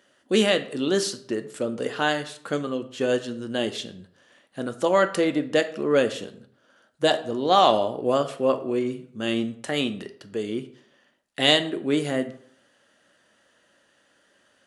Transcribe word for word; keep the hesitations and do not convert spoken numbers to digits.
We had elicited from the highest criminal judge in the nation an authoritative declaration that the law was what we maintained it to be, and we had